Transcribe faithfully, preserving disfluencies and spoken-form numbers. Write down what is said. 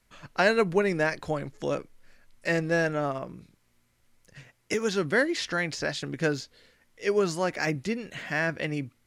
I ended up winning that coin flip. And then um, it was a very strange session because it was like I didn't have any